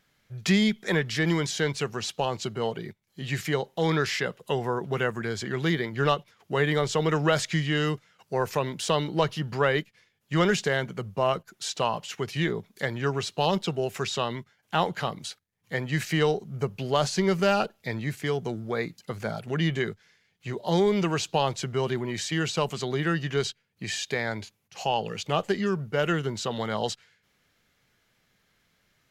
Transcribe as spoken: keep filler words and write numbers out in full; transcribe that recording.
deep and a genuine sense of responsibility. You feel ownership over whatever it is that you're leading. You're not waiting on someone to rescue you or from some lucky break. You understand that the buck stops with you and you're responsible for some outcomes. And you feel the blessing of that and you feel the weight of that. What do you do? You own the responsibility. When you see yourself as a leader, you just, you stand taller. It's not that you're better than someone else.